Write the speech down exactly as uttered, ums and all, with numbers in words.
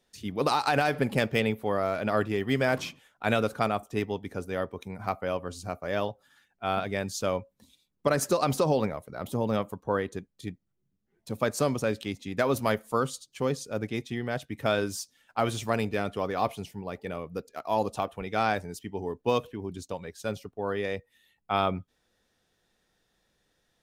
he will. I, and I've been campaigning for uh, an R D A rematch. I know that's kind of off the table because they are booking Rafael versus Rafael uh, again. So, but I still, I'm still holding out for that. I'm still holding out for Poirier to to to fight someone besides Gaethje. That was my first choice of the Gaethje rematch because I was just running down to all the options from like, you know, the, all the top twenty guys, and there's people who are booked, people who just don't make sense for Poirier. Um,